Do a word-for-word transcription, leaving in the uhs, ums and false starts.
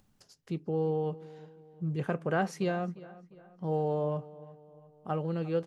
tipo viajar por Asia o alguno que otro